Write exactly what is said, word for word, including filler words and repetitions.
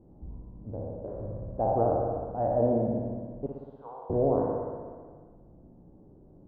That, that's right. I, I mean, it's so boring.